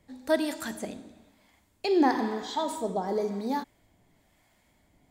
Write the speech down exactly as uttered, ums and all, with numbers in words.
طريقتين: إما أن نحافظ على المياه